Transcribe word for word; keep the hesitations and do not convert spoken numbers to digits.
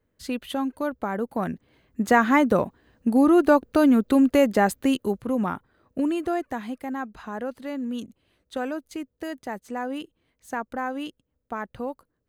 ᱥᱤᱵᱽᱥᱚᱝᱠᱚᱨ ᱯᱟᱲᱩᱠᱳᱱ, ᱡᱟᱦᱟᱸᱭ ᱫᱚ ᱜᱩᱨᱩ ᱫᱚᱛᱛᱚ ᱧᱩᱛᱩᱢᱛᱮ ᱡᱟᱹᱥᱛᱤᱭ ᱩᱯᱨᱩᱢᱟ, ᱩᱱᱤ ᱫᱚᱭ ᱛᱟᱦᱮᱸᱠᱟᱱᱟ ᱵᱷᱟᱨᱚᱛ ᱨᱮᱱ ᱢᱤᱫ ᱪᱚᱞᱚᱛᱪᱤᱛᱟᱹᱨ ᱪᱟᱪᱞᱟᱣᱤᱡ, ᱥᱟᱯᱲᱟᱣᱤᱡ, ᱯᱟᱴᱷᱚᱠ,